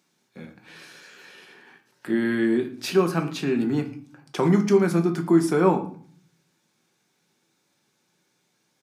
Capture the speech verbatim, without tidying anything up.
예. 그 칠오삼칠 님이 정육점에서도 듣고 있어요.